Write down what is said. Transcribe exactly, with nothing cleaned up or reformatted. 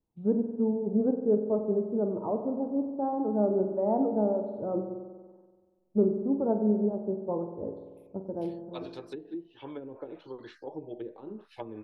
Würdest du, wie würdest du dir das vorstellen? Willst du mit dem Auto unterwegs sein oder mit dem Van oder ähm, mit dem Zug oder wie, wie hast du dir das vorgestellt? Was du dann Also tatsächlich haben wir noch gar nicht darüber gesprochen, wo wir anfangen